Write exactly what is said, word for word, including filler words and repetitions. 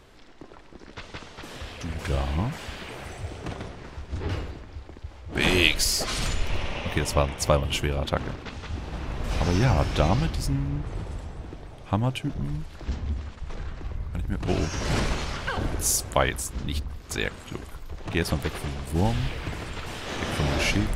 Du da. Bigs. Okay, das war zweimal eine schwere Attacke. Aber ja, da mit diesen Hammertypen kann ich mir... Oh, das war jetzt nicht sehr klug. Geh erstmal weg vom Wurm. Weg vom Geschick.